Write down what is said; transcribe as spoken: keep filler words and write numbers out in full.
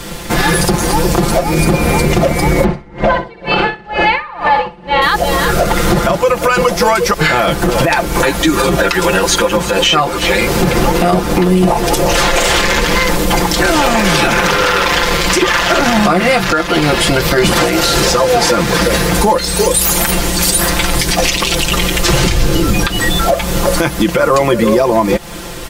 Helping a friend with droid tra- uh, that. I do hope everyone else got off that ship, okay? Help me. Why did they have grappling hooks in the first place? Self-assembly. Of course. Of course. You better only be yellow on the